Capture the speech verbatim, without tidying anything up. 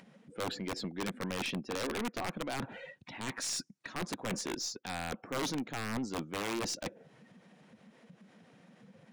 folks can get some good information today. We're going to be talking about tax consequences, uh, pros and cons of various